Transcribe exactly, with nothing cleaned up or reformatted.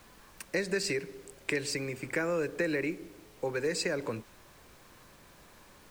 Es decir, que el significado de Teleri obedece al contexto.